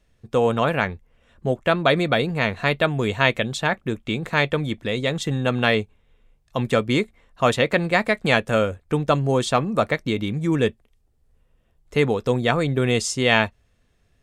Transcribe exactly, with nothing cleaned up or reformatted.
Tô nói rằng, một trăm bảy mươi bảy nghìn hai trăm mười hai cảnh sát được triển khai trong dịp lễ Giáng sinh năm nay. Ông cho biết họ sẽ canh gác các nhà thờ, trung tâm mua sắm và các địa điểm du lịch. Theo Bộ Tôn giáo Indonesia,